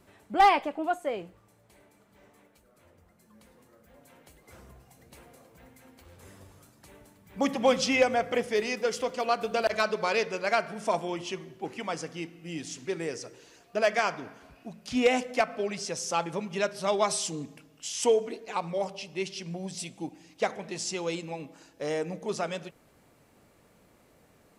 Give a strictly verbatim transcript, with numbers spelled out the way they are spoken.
Black, é com você. Muito bom dia, minha preferida. Eu estou aqui ao lado do delegado Barreto. Delegado, por favor, chega um pouquinho mais aqui. Isso, beleza. Delegado, o que é que a polícia sabe? Vamos direto ao assunto. Sobre a morte deste músico que aconteceu aí num, é, num cruzamento.